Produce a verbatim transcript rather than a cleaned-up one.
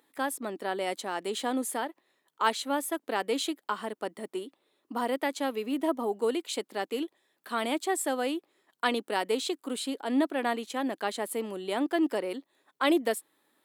विकास मंत्रालयाच्या आदेशानुसार, आश्वासक प्रादेशिक आहार पद्धती भारताच्या विविध भौगोलिक क्षेत्रातील खाण्याच्या सवयी आणि प्रादेशिक कृषी अन्न प्रणालीच्या नकाशाचे मूल्यांकन करेल आणि दस्त